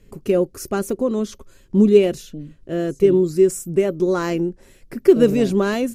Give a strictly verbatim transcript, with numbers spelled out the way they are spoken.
que é o que se passa connosco. Mulheres, uh, temos esse deadline que cada é vez mais